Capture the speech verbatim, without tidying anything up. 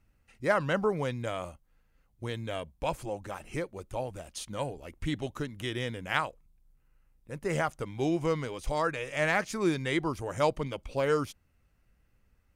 Yeah, I remember when uh, when uh, Buffalo got hit with all that snow, like people couldn't get in and out. Didn't they have to move them? It was hard. And actually the neighbors were helping the players.